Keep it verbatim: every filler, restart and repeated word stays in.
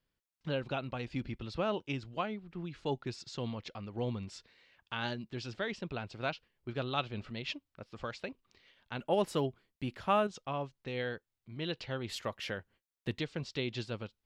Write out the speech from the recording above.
that I've gotten by a few people as well is, why do we focus so much on the Romans? And there's a very simple answer for that. We've got a lot of information. That's the first thing. And also, because of their military structure, the different stages of it